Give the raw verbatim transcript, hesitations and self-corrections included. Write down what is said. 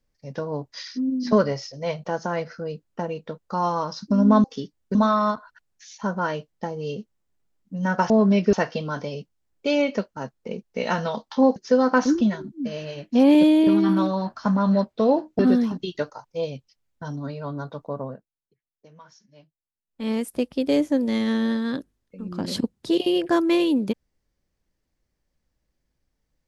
けど、そううん。ですね、太宰府行ったりとか、そのまま馬佐賀行ったり、長崎を巡る先まで行ってとかって言って、あの、東器が好きなんうん。で、器ええの窯元をするはい。旅とかで、あの、いろんなところ行ってますね。えー、素敵ですね。なんか食器がメインで